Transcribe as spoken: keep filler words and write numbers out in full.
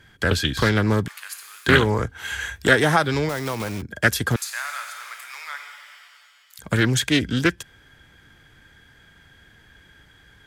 der Præcis. På en eller anden måde. Det er ja. jo... Jeg, jeg har det nogle gange, når man er til koncerter, så man kan nogle gange... Og det er måske lidt...